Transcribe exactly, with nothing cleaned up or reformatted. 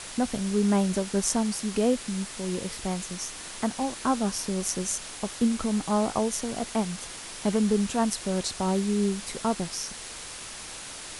Nothing remains of the sums you gave me for your expenses, and all other sources of income are also at end, having been transferred by you to others.